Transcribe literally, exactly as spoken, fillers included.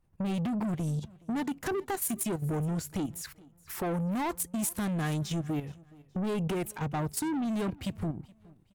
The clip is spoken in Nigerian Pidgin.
Maiduguri na the capital city of Borno State for northeastern Nigeria wey get about two million people.